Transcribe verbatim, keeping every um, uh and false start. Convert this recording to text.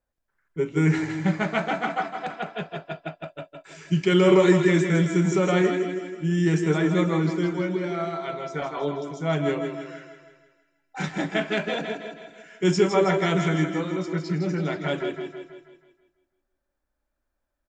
Y que, lo, y que esté el sensor ahí y esté ahí, no, no, este huele a, a no sé, a jabón, este se bañó. Eche para la cárcel y todos los cochinos en la calle.